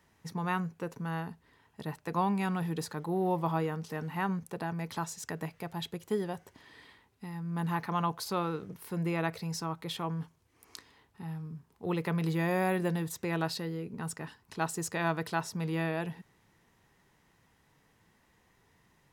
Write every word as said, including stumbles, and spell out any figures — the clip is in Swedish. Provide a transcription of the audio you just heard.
momentet med rättegången och hur det ska gå. Vad har egentligen hänt, det där med klassiska deckarperspektivet. Men här kan man också fundera kring saker som um, olika miljöer. Den utspelar sig i ganska klassiska överklassmiljöer.